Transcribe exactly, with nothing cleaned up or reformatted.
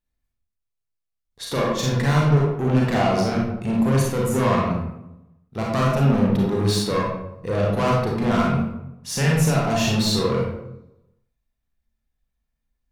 Sto cercando una casa in questa zona. L'appartamento dove sto è al quarto piano, senza ascensore.